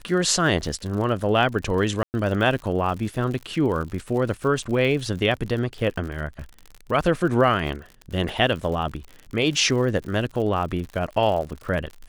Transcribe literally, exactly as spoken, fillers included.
You're a scientist, and one of the laboratories run by the medical lobby found a cure before the first waves of the epidemic hit America. Rutherford Ryan, then head of the lobby, made sure that medical lobby got all the credit.